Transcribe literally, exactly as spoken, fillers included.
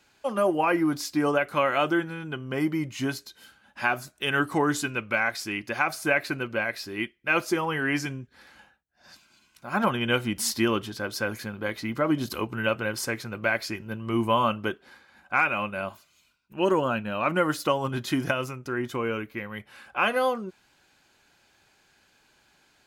I don't know why you would steal that car other than to maybe just have intercourse in the backseat, to have sex in the backseat. That's the only reason. I don't even know if you'd steal it, just have sex in the backseat. You'd probably just open it up and have sex in the backseat and then move on, but I don't know. What do I know? I've never stolen a two thousand three Toyota Camry. I don't